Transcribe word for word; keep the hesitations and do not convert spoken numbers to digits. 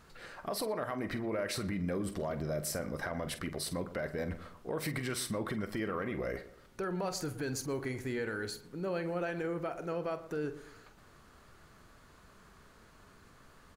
I also wonder how many people would actually be nose blind to that scent with how much people smoked back then, or if you could just smoke in the theater anyway. There must have been smoking theaters, knowing what I know about know about the